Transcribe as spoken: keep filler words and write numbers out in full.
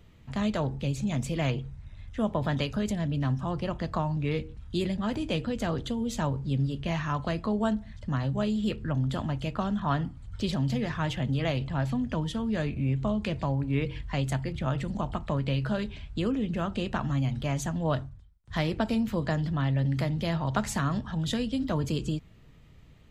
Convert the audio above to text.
街道幾千人撤離。中國部分地區正係面臨破紀錄嘅降雨，而另外一啲地區就遭受炎熱嘅夏季高溫同埋威脅農作物嘅乾旱。自從七月下旬以嚟，颱風杜蘇芮餘波嘅暴雨係襲擊咗中國北部地區，擾亂咗幾百萬人嘅生活。喺北京附近同埋鄰近嘅河北省，洪水已經導致至